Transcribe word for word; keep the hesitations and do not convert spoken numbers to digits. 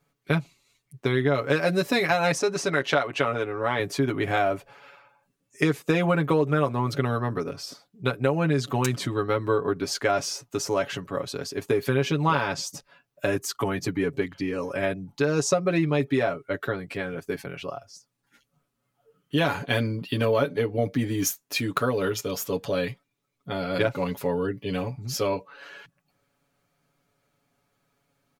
Yeah, there you go. And, and the thing, and I said this in our chat with Jonathan and Ryan too, that we have, if they win a gold medal, no one's going to remember this. No, no one is going to remember or discuss the selection process. If they finish in last, it's going to be a big deal. And uh, somebody might be out at Curling Canada if they finish last. Yeah, and you know what? It won't be these two curlers. They'll still play uh, yeah. going forward, you know. Mm-hmm. So